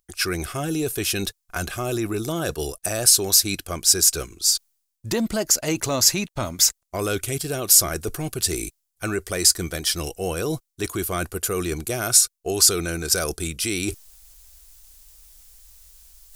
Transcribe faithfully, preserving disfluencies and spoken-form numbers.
manufacturing highly efficient and highly reliable air source heat pump systems. Dimplex A-class heat pumps are located outside the property and replace conventional oil, liquefied petroleum gas, also known as L P G,